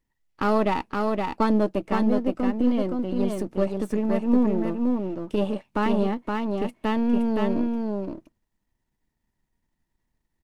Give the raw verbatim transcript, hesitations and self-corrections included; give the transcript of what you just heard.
Ahora, ahora, cuando te cambias de continente y el supuesto primer mundo, que es España, que están